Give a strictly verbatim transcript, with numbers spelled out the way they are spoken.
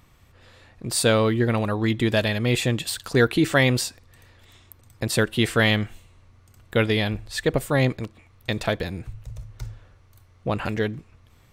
And so you're going to want to redo that animation. Just clear keyframes, insert keyframe, go to the end, skip a frame, and, and type in one hundred.